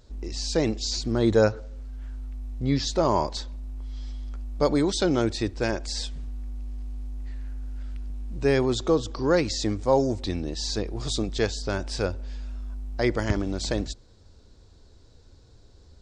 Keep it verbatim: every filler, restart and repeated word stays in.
it's since made a new start. But we also noted that there was God's grace involved in this. It wasn't just that uh, Abraham, in a sense,